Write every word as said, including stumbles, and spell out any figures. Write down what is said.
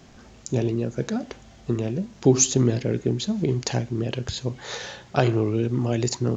ያለኛ ፈቃድ እኛ ላይ ፖስት የሚያደርግም ሰው ወይም ታግ የሚያደርግ ሰው አይኖርም ማለት ነው